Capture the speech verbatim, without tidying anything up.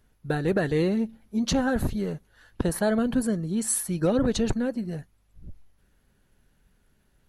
بله بله، این چه حرفیه؟ پسر من تو زندگی سیگار به چشم ندیده.